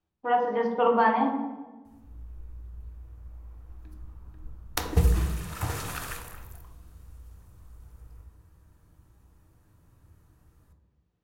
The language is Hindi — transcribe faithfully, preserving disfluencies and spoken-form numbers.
थोड़ा सजेस्ट करो गाने।